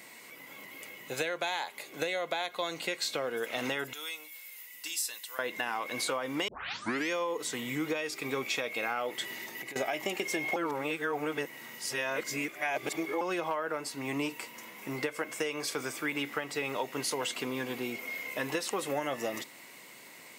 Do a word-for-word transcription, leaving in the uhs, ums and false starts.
they're back. They are back on Kickstarter, and they're doing decent right now. And so I made a video so you guys can go check it out, because I think it's important. Really hard on some unique and different things for the three D printing open source community, and this was one of them.